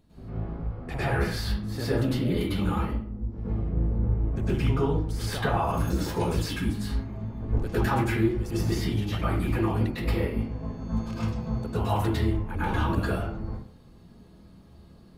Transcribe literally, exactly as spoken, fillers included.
Paris, seventeen eighty-nine. The people starve in the squalid streets. The country is besieged by economic decay. The poverty and hunger